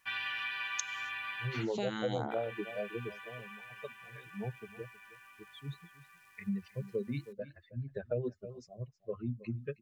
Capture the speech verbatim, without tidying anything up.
ف الموضوع فعلًا بقى بيبقى غلس آه، وخاصةً كمان الموقف ده بخصوصًا إن الفترة دي بقى في تفاوت في الأسعار رهيب جدًا.